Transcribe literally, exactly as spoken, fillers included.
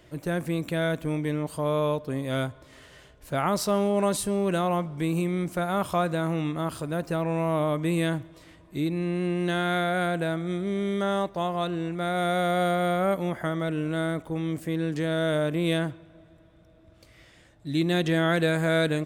المؤتفكات بالخاطئة فعصوا رسول ربهم فأخذهم أخذة رابية إنا لما طغى الماء حملناكم في الجارية لنجعلها لكم